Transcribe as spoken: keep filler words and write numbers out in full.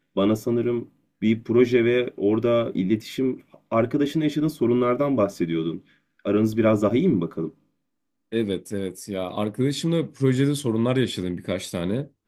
Bana sanırım bir proje ve orada iletişim arkadaşınla yaşadığın sorunlardan bahsediyordun. Aranız biraz daha iyi mi bakalım? Evet, evet, ya arkadaşımla projede sorunlar yaşadım birkaç tane.